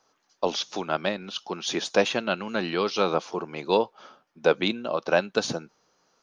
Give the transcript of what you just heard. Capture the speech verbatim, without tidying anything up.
Els fonaments consisteixen en una llosa de formigó de vint o trenta centímetres.